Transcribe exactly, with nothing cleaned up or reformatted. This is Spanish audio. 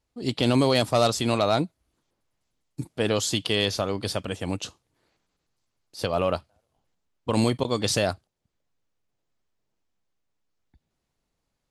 y que no me voy a enfadar si no la dan, pero sí que es algo que se aprecia mucho, se valora, por muy poco que sea.